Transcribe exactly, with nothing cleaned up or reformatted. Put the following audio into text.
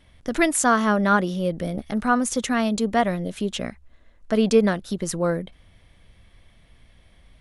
The prince saw how naughty he had been and promised to try and do better in the future, but he did not keep his word.